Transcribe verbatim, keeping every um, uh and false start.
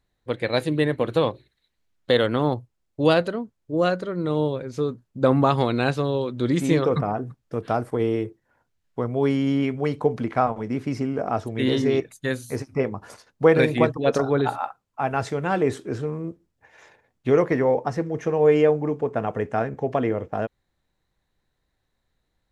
porque Racing viene por todo, pero no, cuatro, cuatro, no, eso da un bajonazo Sí, durísimo. total, total, fue, fue muy, muy complicado, muy difícil asumir Sí, ese, es que es ese tema. Bueno, en recibir cuanto pues, cuatro a, goles. a- a Nacionales, es un, yo creo que yo hace mucho no veía un grupo tan apretado en Copa Libertadores.